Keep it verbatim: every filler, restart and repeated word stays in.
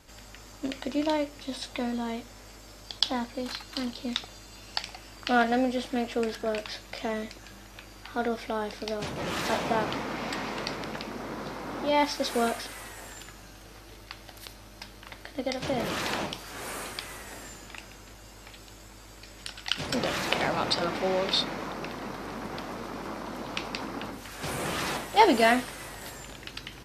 Could you like just go like there, please? Thank you. Alright, let me just make sure this works. Okay. How do I fly? I forgot. Like that. Yes, this works. Can I get up here? I don't care about teleports. There we go.